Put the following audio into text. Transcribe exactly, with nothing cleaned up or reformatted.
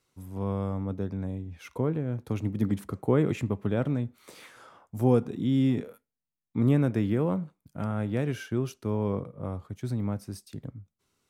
в модельной школе, тоже не будем говорить в какой, очень популярной. Вот, и мне надоело, а, я решил, что а, хочу заниматься стилем.